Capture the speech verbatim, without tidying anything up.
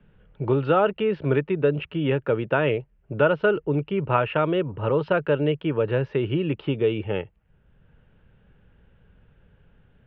गुलजार की स्मृतिदंश की यह कविताएँ दरअसल उनकी भाषा में भरोसा करने की वजह से ही लिखी गई हैं।